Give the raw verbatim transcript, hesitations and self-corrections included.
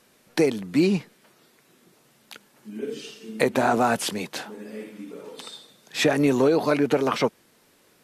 תל בי את האהבה העצמית, שאני לא יוכל יותר לחשוב.